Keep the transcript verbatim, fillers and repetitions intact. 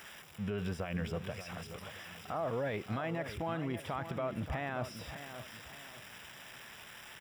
the designers of Dice Hospital. All right, my next one we've talked about in the past.